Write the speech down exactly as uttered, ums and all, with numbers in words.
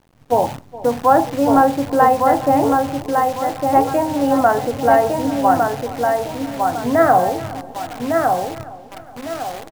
four. So first we multiply the ten, multiply the ten, second we multiply the one, multiply the one. Now, now, now.